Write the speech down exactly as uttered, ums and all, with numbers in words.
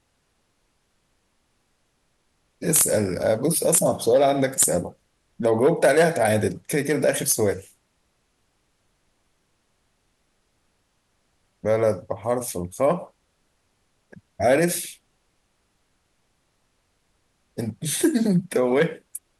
اسأل. آه، بص، أصعب سؤال عندك اسأله. لو جاوبت عليه هتعادل كده كده، ده آخر سؤال. بلد بحرف الخاء. عارف. انت انت وه.